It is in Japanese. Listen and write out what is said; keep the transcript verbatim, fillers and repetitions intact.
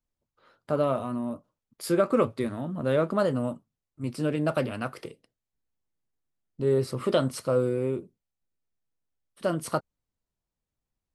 ただ、あの、通学路っていうの、まあ、大学までの道のりの中にはなくて、で、そう、普段使う、普段使っ